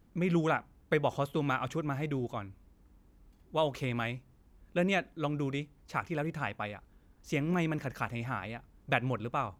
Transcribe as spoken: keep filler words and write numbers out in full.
ไม่รู้ล่ะไปบอกคอสตูมมาเอาชุดมาให้ดูก่อนว่าโอเคไหมแล้วเนี่ยลองดูดิฉากที่แล้วที่ถ่ายไปอ่ะเสียงไมค์มันขาดขาดหายหายอ่ะแบตหมดหรือเปล่า